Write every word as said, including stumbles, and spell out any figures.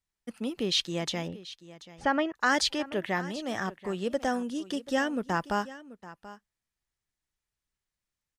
میں پیش کیا جائے۔ سامعین، آج کے پروگرام میں میں آپ کو یہ بتاؤں گی کہ کیا موٹاپا